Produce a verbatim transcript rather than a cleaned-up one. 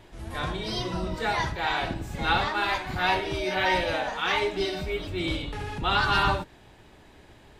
Kami mengucapkan selamat Hari Raya Aidilfitri. Maaf